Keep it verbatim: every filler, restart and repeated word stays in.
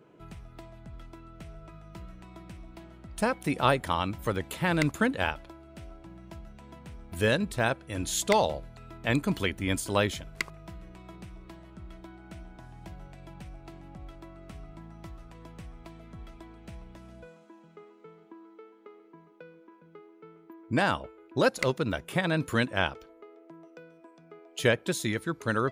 Tap the icon for the Canon Print app. Then tap Install and complete the installation. Now, let's open the Canon Print app. Check to see if your printer